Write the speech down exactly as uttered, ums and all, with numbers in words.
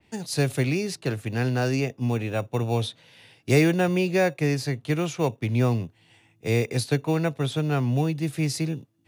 Sé feliz, que al final nadie morirá por vos. Y hay una amiga que dice, quiero su opinión. Eh, estoy con una persona muy difícil